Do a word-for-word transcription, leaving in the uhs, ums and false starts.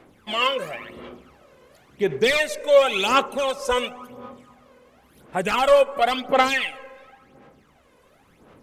मांग है कि देश को लाखों संत, हजारों परंपराएं